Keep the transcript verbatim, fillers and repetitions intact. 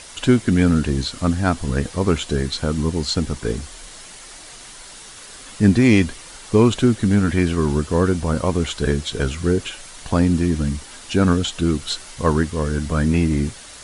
Two communities, unhappily, other states had little sympathy. Indeed, those two communities were regarded by other states as rich, plain-dealing, generous dupes are regarded by needy,